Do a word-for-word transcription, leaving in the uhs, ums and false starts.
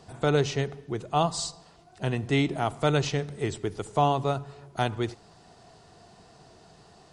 fellowship with us, and indeed our fellowship is with the Father and with